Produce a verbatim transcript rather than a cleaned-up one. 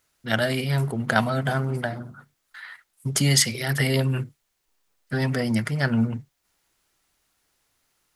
Ở đây em cũng cảm ơn anh đã chia sẻ thêm cho em về những cái ngành